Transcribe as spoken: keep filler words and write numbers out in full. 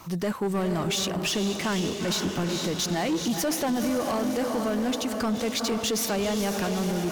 oddechu wolności, o przenikaniu myśli politycznej i co stanowiło o oddechu wolności w kontekście przyswajania kanonu